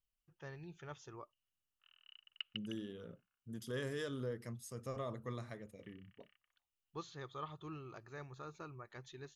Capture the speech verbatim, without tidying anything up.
التنانين في نفس الوقت. دي دي تلاقيها هي اللي كانت مسيطرة على كل حاجة تقريبا. بص، هي بصراحة طول أجزاء المسلسل ما كانتش لسه